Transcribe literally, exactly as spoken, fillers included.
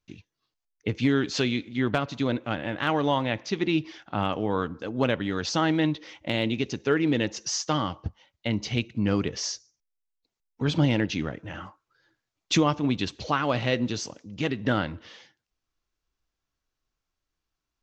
If you're, so you, you're about to do an, an hour long activity uh, or whatever, your assignment, and you get to thirty minutes, stop and take notice. Where's my energy right now? Too often we just plow ahead and just like, get it done.